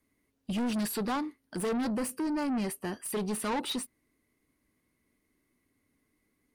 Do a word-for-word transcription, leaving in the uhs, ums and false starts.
Южный Судан займет достойное место среди сообществ